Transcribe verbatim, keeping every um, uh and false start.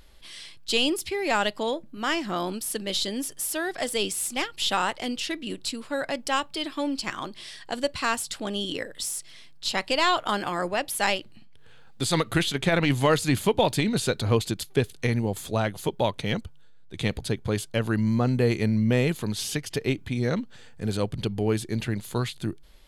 Jane's periodical, My Home, submissions serve as a snapshot and tribute to her adopted hometown of the past twenty years. Check it out on our website. The Summit Christian Academy varsity football team is set to host its fifth annual flag football camp. The camp will take place every Monday in May from six to eight p.m. and is open to boys entering first through